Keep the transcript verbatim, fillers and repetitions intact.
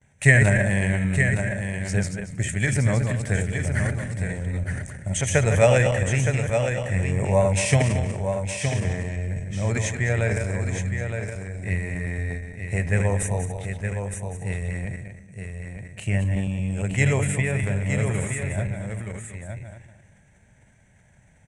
כן, כן, בשבילי זה מאוד כותב, אני חושב שהדבר העיקרי, הוא הראשון, מאוד השפיע עליי, היעדר ההופעות, כי אני רגיל להופיע ואני אוהב להופיע,